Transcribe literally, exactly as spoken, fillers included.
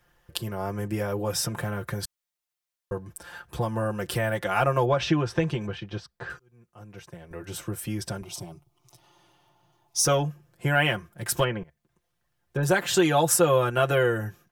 you know, maybe I was some kind of cons- or plumber, mechanic. I don't know what she was thinking, but she just couldn't understand or just refused to understand. So here I am explaining it. There's actually also another